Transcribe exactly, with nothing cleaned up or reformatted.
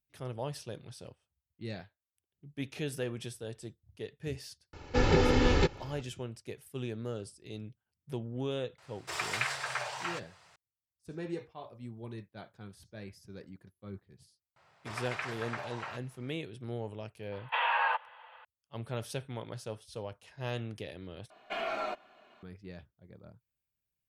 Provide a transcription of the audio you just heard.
kind of isolate myself. Yeah. Because they were just there to get pissed. I just wanted to get fully immersed in the work culture. Yeah. So maybe a part of you wanted that kind of space so that you could focus. Exactly. And, and, and for me, it was more of like a... I'm kind of separating myself so I can get immersed. Yeah, I get that.